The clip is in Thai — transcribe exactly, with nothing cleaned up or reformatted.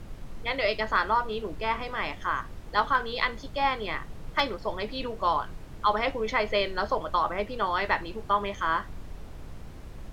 งั้นเดี๋ยวเอกสารรอบนี้หนูแก้ให้ใหม่ค่ะแล้วคราวนี้อันที่แก้เนี่ยให้หนูส่งให้พี่ดูก่อนเอาไปให้คุณวิชัยเซ็นแล้วส่งมาต่อไปให้พี่น้อยแบบนี้ถูกต้องไหมคะ